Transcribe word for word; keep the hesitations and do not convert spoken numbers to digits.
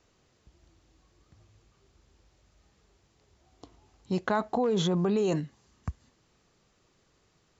и какой же блин